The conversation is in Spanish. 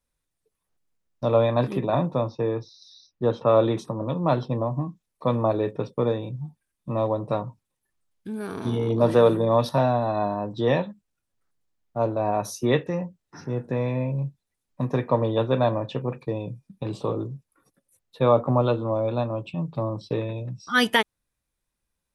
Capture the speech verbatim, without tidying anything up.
No lo habían alquilado, entonces ya estaba listo, menos mal, si no, ujú, con maletas por ahí, no aguantaba. Y No, nos bueno. devolvimos ayer a las siete siete entre comillas de la noche, porque el sol se va como a las nueve de la noche, entonces Ay, tan